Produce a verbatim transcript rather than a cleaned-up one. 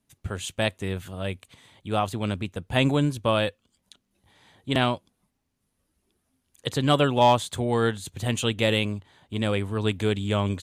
perspective. Like, you obviously want to beat the Penguins, but, you know, it's another loss towards potentially getting, you know, a really good young